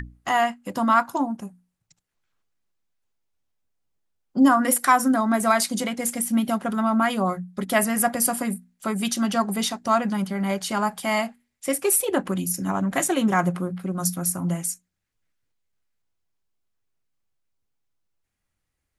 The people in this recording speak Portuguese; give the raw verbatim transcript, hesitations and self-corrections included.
É, retomar a conta. Não, nesse caso não, mas eu acho que o direito ao esquecimento é um problema maior, porque às vezes a pessoa foi, foi vítima de algo vexatório na internet e ela quer ser esquecida por isso, né? Ela não quer ser lembrada por, por uma situação dessa.